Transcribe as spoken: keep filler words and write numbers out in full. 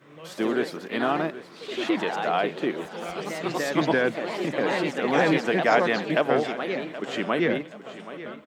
stewardess was in on it, she just died too. She's dead. Yeah, she's, unless she's a goddamn devil, which she might be.